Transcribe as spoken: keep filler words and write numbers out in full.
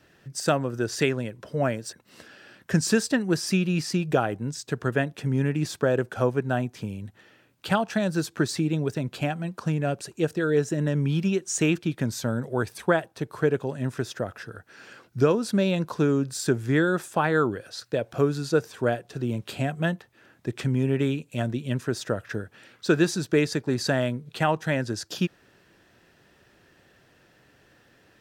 some of the salient points. Consistent with C D C guidance to prevent community spread of COVID nineteen, Caltrans is proceeding with encampment cleanups if there is an immediate safety concern or threat to critical infrastructure. Those may include severe fire risk that poses a threat to the encampment, the community, and the infrastructure. So this is basically saying Caltrans is keeping